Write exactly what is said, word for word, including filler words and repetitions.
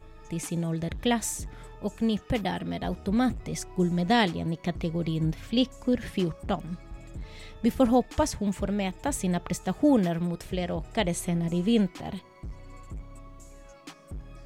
i sin ålderklass och knipper därmed automatiskt guldmedaljen i kategorin flickor fjorton. Vi får hoppas hon får mäta sina prestationer mot fler åkare senare i vinter.